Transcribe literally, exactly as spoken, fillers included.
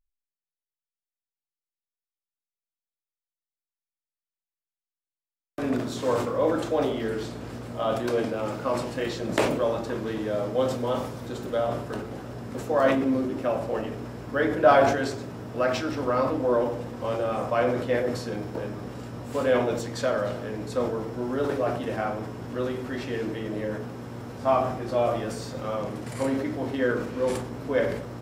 In the store for over twenty years, uh, doing uh, consultations relatively uh, once a month, just about, for, before I even moved to California. Great podiatrist, lectures around the world on uh, biomechanics and, and foot ailments, et cetera. And so we're, we're really lucky to have him. Really appreciate him being here. The topic is obvious. Um, how many people here, real quick,